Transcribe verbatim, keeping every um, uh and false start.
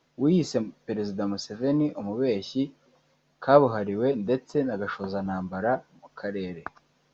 wiyise Perezida Museveni umubeshyi kabuhariwe ndetse n'agashozantambara mu karere